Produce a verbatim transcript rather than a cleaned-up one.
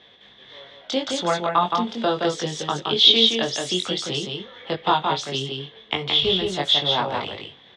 Dick's work often focuses on issues of secrecy, hypocrisy, and human sexuality.